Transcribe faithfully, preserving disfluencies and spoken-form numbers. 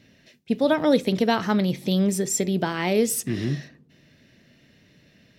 people don't really think about how many things the city buys. Mm-hmm.